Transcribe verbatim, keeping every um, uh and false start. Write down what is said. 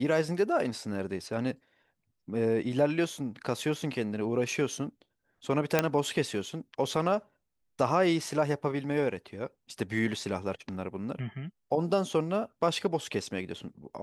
E-Rising'de de aynısı neredeyse. Hani e, ilerliyorsun, kasıyorsun kendini, uğraşıyorsun. Sonra bir tane boss kesiyorsun. O sana daha iyi silah yapabilmeyi öğretiyor. İşte büyülü silahlar, şunlar bunlar. Hı hı. Ondan sonra başka boss kesmeye gidiyorsun.